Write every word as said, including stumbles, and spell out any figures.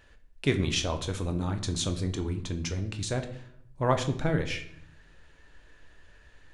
"Give me shelter for the night and something to eat and drink," he said, "or I shall perish."